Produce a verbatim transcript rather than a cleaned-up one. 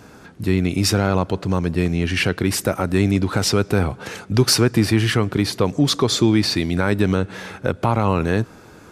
Dejiny Izraela, potom máme dejiny Ježiša Krista a dejiny Ducha Svätého. Duch Svätý s Ježišom Kristom úzko súvisí, my nájdeme paralelne